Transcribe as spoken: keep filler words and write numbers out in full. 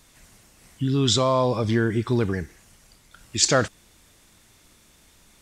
you lose all of your equilibrium. You start